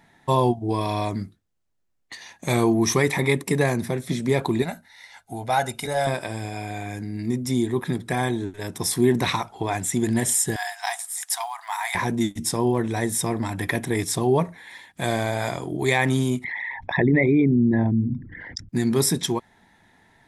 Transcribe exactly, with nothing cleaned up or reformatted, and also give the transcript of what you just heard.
اه و... آه، وشوية حاجات كده نفرفش بيها كلنا. وبعد كده آه، ندي الركن بتاع التصوير ده حقه بقى، نسيب الناس آه، اللي عايز يتصور مع أي حد يتصور، اللي عايز يتصور مع الدكاترة يتصور. آه، ويعني خلينا ايه ن- ننبسط شوية.